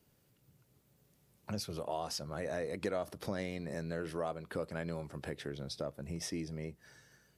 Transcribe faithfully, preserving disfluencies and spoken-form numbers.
This was awesome. I, I get off the plane, and there's Robin Cook, and I knew him from pictures and stuff, and he sees me